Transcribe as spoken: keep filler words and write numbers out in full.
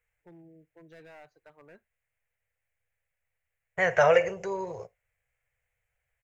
কোন কোন জায়গায় আছে তাহলে? হ্যাঁ, তাহলে কিন্তু